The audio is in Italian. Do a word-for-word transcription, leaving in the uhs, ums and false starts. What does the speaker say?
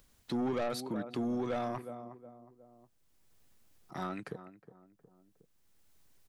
Pittura, scultura, anche.